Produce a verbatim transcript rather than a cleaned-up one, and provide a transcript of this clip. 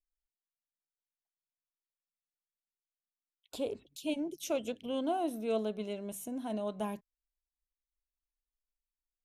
Ke- kendi çocukluğunu özlüyor olabilir misin? Hani o dert.